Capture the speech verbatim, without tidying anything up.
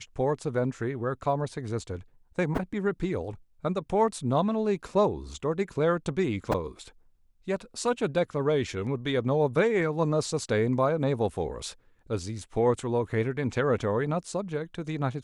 ports of entry where commerce existed, they might be repealed and the ports nominally closed or declared to be closed. Yet such a declaration would be of no avail unless sustained by a naval force, as these ports were located in territory not subject to the United